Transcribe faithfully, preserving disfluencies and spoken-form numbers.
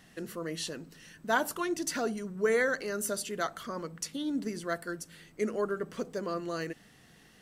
information. That's going to tell you where Ancestry dot com obtained these records in order to put them online.